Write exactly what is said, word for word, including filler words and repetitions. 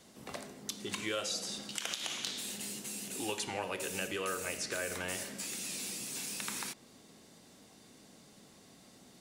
It just looks more like a nebula or night sky to me.